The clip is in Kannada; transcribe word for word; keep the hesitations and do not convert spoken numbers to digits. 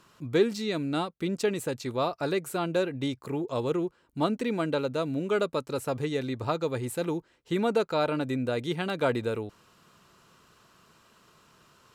ಬೆಲ್ಜಿಯಂನ ಪಿಂಚಣಿ ಸಚಿವ ಅಲೆಕ್ಸಾಂಡರ್ ಡಿ ಕ್ರೂ ಅವರು ಮಂತ್ರಿಮಂಡಲದ ಮುಂಗಡಪತ್ರ ಸಭೆಯಲ್ಲಿ ಭಾಗವಹಿಸಲು ಹಿಮದ ಕಾರಣದಿಂದಾಗಿ ಹೆಣಗಾಡಿದರು.